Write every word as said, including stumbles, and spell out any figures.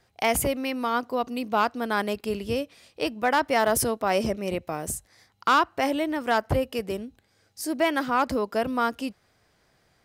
ऐसे में माँ को अपनी बात मनाने के लिए एक बड़ा प्यारा सा उपाय है मेरे पास। आप पहले नवरात्रे के दिन सुबह नहा धोकर माँ की